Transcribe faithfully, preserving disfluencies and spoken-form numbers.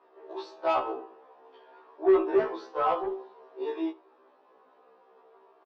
Gustavo. O André Gustavo, ele